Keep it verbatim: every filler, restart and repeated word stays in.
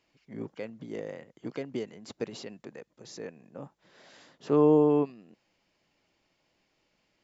you can be a you can be an inspiration to that person you know so